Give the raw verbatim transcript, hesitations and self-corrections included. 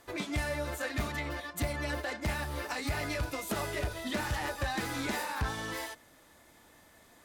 Меняются люди день ото дня, а я не в тусовке, я это я.